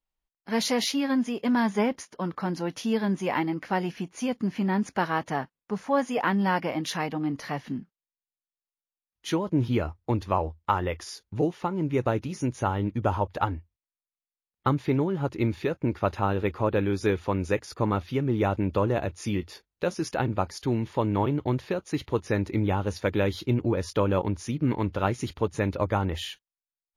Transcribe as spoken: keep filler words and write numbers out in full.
Recherchieren Sie immer selbst und konsultieren Sie einen qualifizierten Finanzberater, bevor Sie Anlageentscheidungen treffen. Jordan hier, und wow, Alex, wo fangen wir bei diesen Zahlen überhaupt an? Amphenol hat im vierten Quartal Rekorderlöse von sechs Komma vier Milliarden Dollar erzielt, das ist ein Wachstum von neunundvierzig Prozent im Jahresvergleich in U S-Dollar und siebenunddreißig Prozent organisch.